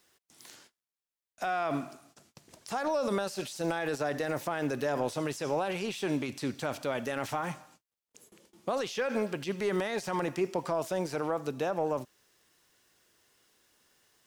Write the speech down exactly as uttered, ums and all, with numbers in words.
Um, title of the message tonight is Identifying the Devil. Somebody said, well, that, he shouldn't be too tough to identify. Well, he shouldn't, but you'd be amazed how many people call things that are of the devil of